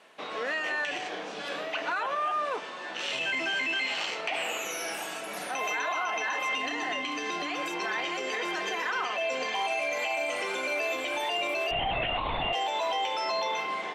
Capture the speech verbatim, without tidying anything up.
Red. Oh! Oh, wow, that's good. Thanks, Brian. You're such a help.